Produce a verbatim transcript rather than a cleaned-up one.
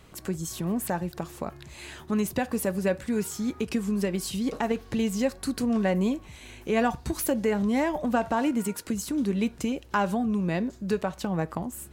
exposition, ça arrive parfois. On espère que ça vous a plu aussi et que vous nous avez suivis avec plaisir tout au long de l'année. Et alors pour cette dernière, on va parler des expositions de l'été avant nous-mêmes de partir en vacances.